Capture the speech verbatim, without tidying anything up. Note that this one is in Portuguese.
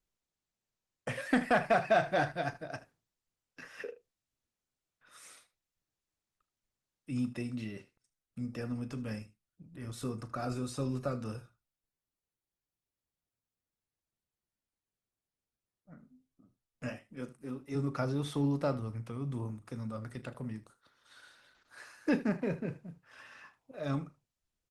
Entendi. Entendo muito bem. Eu sou, no caso, eu sou lutador. É, eu, eu, eu, no caso, eu sou o lutador, então eu durmo. Quem não dorme é quem tá comigo. É,